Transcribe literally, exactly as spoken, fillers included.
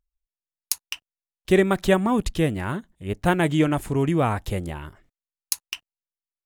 Kĩrĩma kĩa Mount Kenya gĩtanagio na bũrũri wa Kenya.